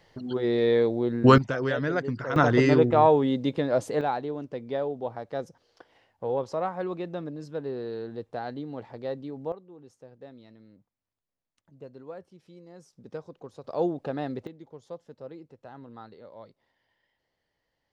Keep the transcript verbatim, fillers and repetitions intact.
و... وانت والكتاب ويعمل لك اللي انت امتحان تاخد عليه بالك و... اه ويديك اسئله عليه وانت تجاوب وهكذا. هو بصراحه حلو جدا بالنسبه لل- للتعليم والحاجات دي، وبرضه الاستخدام يعني. ده دلوقتي في ناس بتاخد كورسات او كمان بتدي كورسات في طريقه التعامل مع الاي اي.